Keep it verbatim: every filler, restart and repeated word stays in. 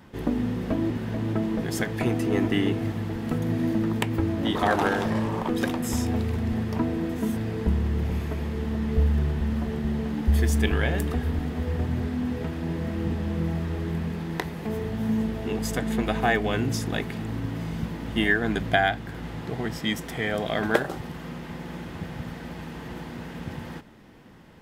There's like painting in the the armor plates. Fist in red. We'll start from the high ones, like here on the back, the Horsey's tail armor.